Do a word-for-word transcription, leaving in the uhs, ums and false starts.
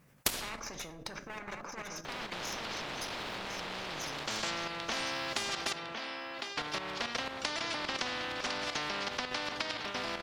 oxygen to form a corresponding substance.